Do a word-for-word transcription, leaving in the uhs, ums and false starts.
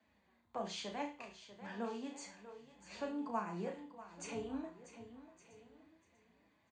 Bolsiefic, Clwyd, Rhyngwair, Teim.